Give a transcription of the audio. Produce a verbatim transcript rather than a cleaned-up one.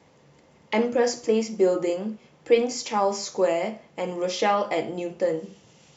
Empress Place Building Prince Charles Square and Rochelle at Newton